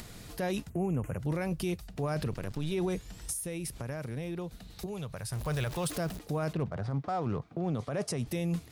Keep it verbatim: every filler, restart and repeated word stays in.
uno para Purranque, cuatro para Puyehue, seis para Río Negro, uno para San Juan de la Costa, cuatro para San Pablo, uno para Chaitén,